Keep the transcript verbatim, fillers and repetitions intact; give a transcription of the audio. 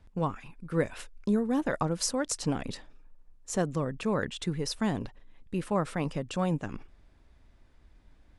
"Why, Griff, you're rather out of sorts tonight," said Lord George to his friend, before Frank had joined them.